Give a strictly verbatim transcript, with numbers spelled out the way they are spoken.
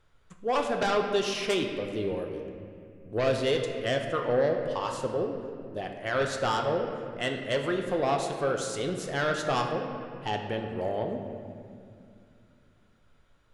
What about the shape of the orbit? Was it, after all, possible that Aristotle and every philosopher since Aristotle had been wrong?